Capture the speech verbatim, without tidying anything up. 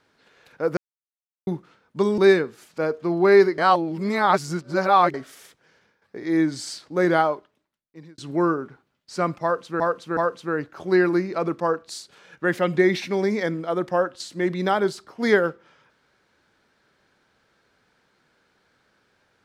Uh, that you believe that the way that life is laid out in His Word. Some parts, parts, parts very clearly, other parts very foundationally, and other parts maybe not as clear.